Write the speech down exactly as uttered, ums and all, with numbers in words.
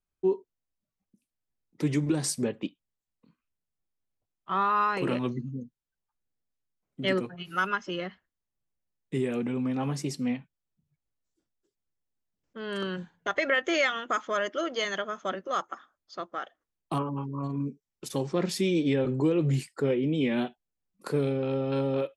tujuh belas berarti. Oh kurang iya. lebih. Ya gitu. Lumayan lama sih ya. Iya udah lumayan lama sih sebenarnya. Hmm, tapi berarti yang favorit lu, genre favorit lu apa so far? Um, so far sih ya gue lebih ke ini ya, ke